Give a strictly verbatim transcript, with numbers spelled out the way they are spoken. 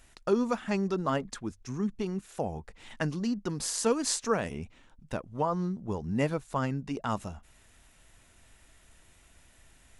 overhang the night with drooping fog, and lead them so astray that one will never find the other.